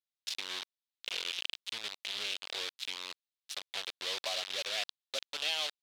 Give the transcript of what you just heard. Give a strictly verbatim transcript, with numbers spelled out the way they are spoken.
to a human being or to some kind of robot on the other end. But for now,